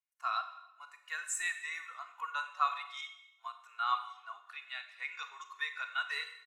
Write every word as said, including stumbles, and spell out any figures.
ಮತ್ತು ಕೆಲ್ಸೇ ದೇವ್ರು ಅನ್ಕೊಂಡಂಥವ್ರಿಗೆ ಮತ್ತು ನಾವು ಈ ನೌಕರಿನ್ಯಾಗ ಹೆಂಗ ಹುಡುಕ್ಬೇಕನ್ನದೇ